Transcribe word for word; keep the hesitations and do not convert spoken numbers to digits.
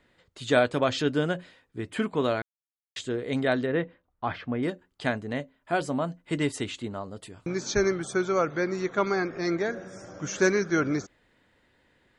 Ticarete başladığını ve Türk olarak aştığı engelleri aşmayı kendine her zaman hedef seçtiğini anlatıyor. Nietzsche'nin bir sözü var. Beni yıkamayan engel güçlenir diyor Nietzsche.